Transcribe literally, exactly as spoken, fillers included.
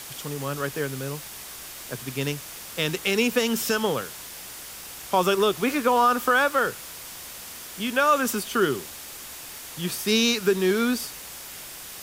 Verse twenty-one, right there in the middle, at the beginning. And anything similar. Paul's like, look, we could go on forever. You know this is true. You see the news.